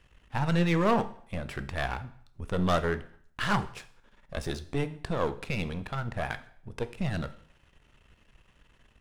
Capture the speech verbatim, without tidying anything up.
"Haven't any rope," answered Tad, with a muttered "ouch" as his big toe came in contact with the can of